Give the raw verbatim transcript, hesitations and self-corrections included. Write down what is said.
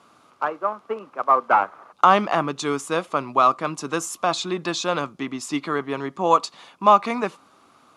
I don't think about that. I'm Emma Joseph, and welcome to this special edition of B B C Caribbean Report, marking the